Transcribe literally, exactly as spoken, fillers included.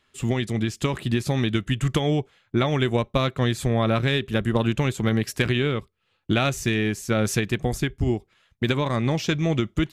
Souvent, ils ont des stores qui descendent, mais depuis tout en haut. Là, on les voit pas quand ils sont à l'arrêt, et puis la plupart du temps, ils sont même extérieurs. Là, c'est ça, ça a été pensé pour. Mais d'avoir un enchaînement de petits